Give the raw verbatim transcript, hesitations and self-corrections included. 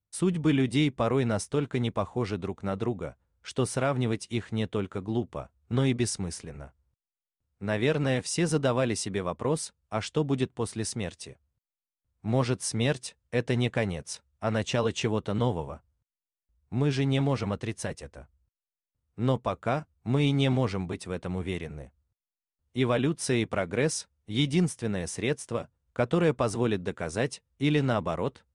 Судьбы людей порой настолько не похожи друг на друга, что сравнивать их не только глупо, но и бессмысленно. Наверное, все задавали себе вопрос, а что будет после смерти? Может, смерть – это не конец, а начало чего-то нового? Мы же не можем отрицать это. Но пока мы и не можем быть в этом уверены. Эволюция и прогресс – единственное средство, которое позволит доказать, или наоборот,